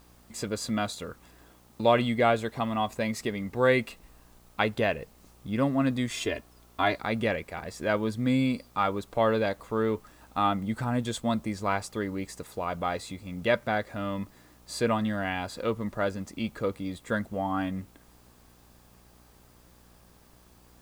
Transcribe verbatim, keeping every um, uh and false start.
weeks of a semester. A lot of you guys are coming off Thanksgiving break. I get it. You don't want to do shit. I, I get it, guys. That was me. I was part of that crew. Um, you kind of just want these last three weeks to fly by so you can get back home, sit on your ass, open presents, eat cookies, drink wine,